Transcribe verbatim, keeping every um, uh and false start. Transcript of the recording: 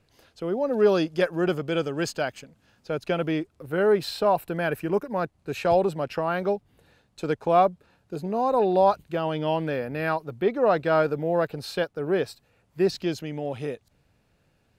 So we want to really get rid of a bit of the wrist action. So it's going to be a very soft amount. If you look at my the shoulders, my triangle to the club, there's not a lot going on there. Now, the bigger I go, the more I can set the wrist. This gives me more hit.